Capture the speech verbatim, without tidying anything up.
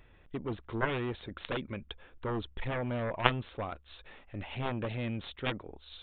It was glorious excitement, those pell-mell onslaughts and hand-to-hand struggles.